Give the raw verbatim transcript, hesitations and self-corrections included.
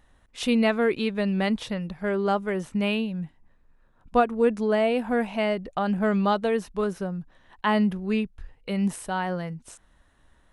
She never even mentioned her lover's name, but would lay her head on her mother's bosom and weep in silence.